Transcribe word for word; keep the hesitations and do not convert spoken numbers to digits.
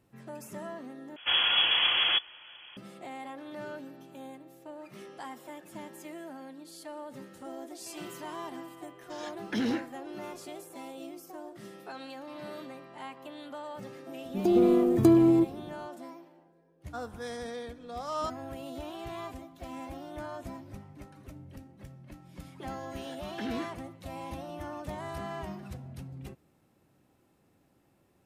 Closer and and I know you can't afford. Buy that tattoo on your shoulder. Pull the sheets right off the corner of the mattress that you stole from your roommate back in Boulder. We ain't ever getting older. Avelo. We ain't ever getting older. No, we ain't ever getting older.